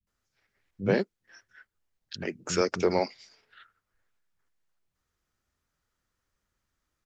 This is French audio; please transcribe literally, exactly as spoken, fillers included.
Oui, exactement.